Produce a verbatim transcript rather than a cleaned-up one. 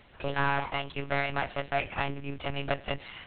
Uh, thank you very much. That's very kind of you, Timmy. But since